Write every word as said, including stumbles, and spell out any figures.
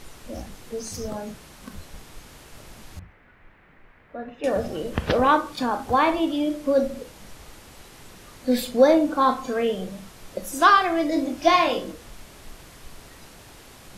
Yeah, this one. Confuse me. Rob Top, why did you put the swing cop train? It's not even in the game.